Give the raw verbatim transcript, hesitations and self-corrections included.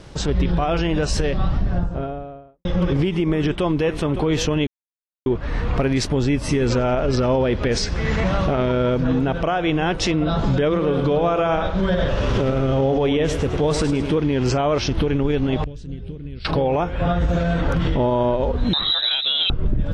posveti pažnje i da se uh, vidi među tom decom koji su oni predispozicije za, za ovaj pesak. E, na pravi način Beograd odgovara, e, ovo jeste poslednji turnir, završni turnir, ujedno i poslednji turnir škola. O,